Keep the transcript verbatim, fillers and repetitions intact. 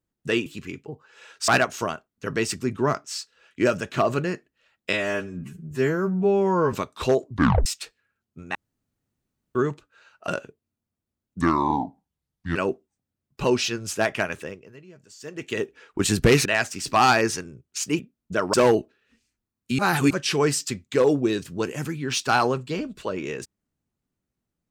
They eat people. So right up front, they're basically grunts. You have the Covenant, and they're more of a cult-based group. Uh, they're, you know, potions, that kind of thing. And then you have the Syndicate, which is basically nasty spies and sneak. So you have a choice to go with whatever your style of gameplay is.